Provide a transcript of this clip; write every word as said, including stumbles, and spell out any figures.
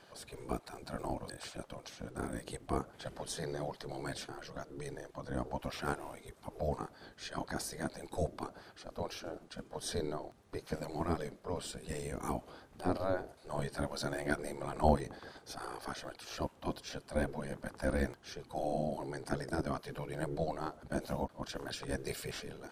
Schimbat antrenorul și atunci, dar echipa, cel puțin în ultimul meci, a jucat bine împotriva Botoșani, o echipă bună și au castigat în cupă și atunci, cel puțin, un pic de morale în plus ei au. Dar noi trebuie să ne gândim la noi, să facem tot ce trebuie pe teren și cu o mentalitate, o atitudine bună, pentru că orice meci e dificil.